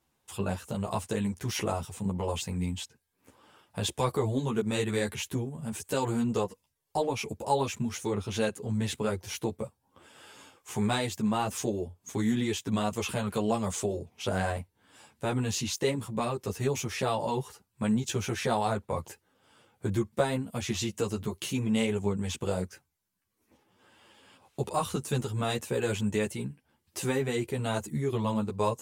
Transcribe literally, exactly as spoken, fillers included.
gelegd aan de afdeling toeslagen van de Belastingdienst. Hij sprak er honderden medewerkers toe en vertelde hun dat alles op alles moest worden gezet om misbruik te stoppen. Voor mij is de maat vol, voor jullie is de maat waarschijnlijk al langer vol, zei hij. We hebben een systeem gebouwd dat heel sociaal oogt, maar niet zo sociaal uitpakt. Het doet pijn als je ziet dat het door criminelen wordt misbruikt. Op achtentwintig mei tweeduizend dertien, twee weken na het urenlange debat,